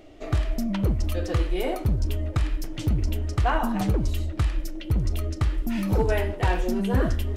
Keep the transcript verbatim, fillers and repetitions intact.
دوتا دیگه و آخریش. خوبه درجا بزن.